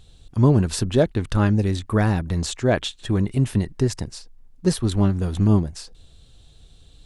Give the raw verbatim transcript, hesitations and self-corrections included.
A moment of subjective time that is grabbed and stretched to an infinite distance. This was one of those moments.